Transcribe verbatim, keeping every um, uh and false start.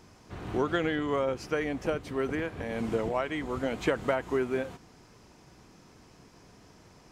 We're going to uh, stay in touch with you, and uh, Whitey, we're going to check back with you